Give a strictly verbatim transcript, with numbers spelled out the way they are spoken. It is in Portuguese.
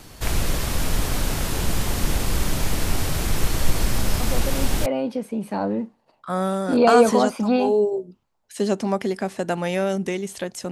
Completamente diferente, assim, sabe? Ah, E aí ah, eu você já consegui. tomou, você já tomou aquele café da manhã deles tradicional?